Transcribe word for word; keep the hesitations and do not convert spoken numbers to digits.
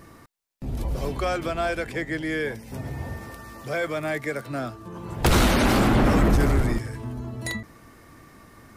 भौकाल बनाए रखे के लिए भय बनाए के रखना बहुत जरूरी है।